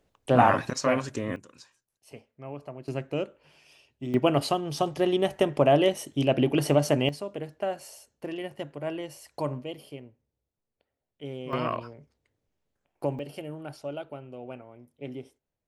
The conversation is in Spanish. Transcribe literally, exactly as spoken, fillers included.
Nah, Claro, ya sabemos de claro. quién es entonces. Sí, me gusta mucho ese actor. Y bueno, son, son tres líneas temporales y la película se basa en eso, pero estas tres líneas temporales convergen, Wow. eh, convergen en una sola cuando, bueno, él